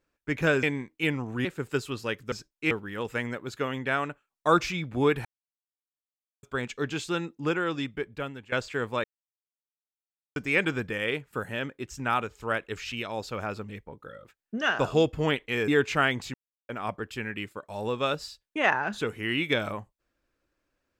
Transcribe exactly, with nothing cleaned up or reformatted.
Because in, in real life, if this was like the a real thing that was going down, Archie would have Branch or just literally done the gesture of like, at the end of the day, for him, it's not a threat if she also has a Maple Grove. No. The whole point is you're trying to make an opportunity for all of us. Yeah. So here you go.